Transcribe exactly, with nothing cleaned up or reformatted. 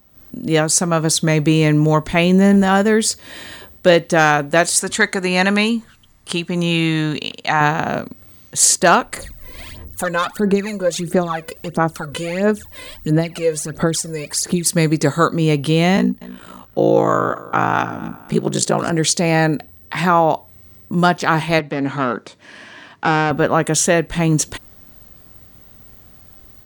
you know, some of us may be in more pain than the others, but uh, that's the trick of the enemy, keeping you uh, stuck for not forgiving, because you feel like if I forgive, then that gives the person the excuse maybe to hurt me again, or uh, people just don't understand how much I had been hurt. Uh, but like I said, pain's pain.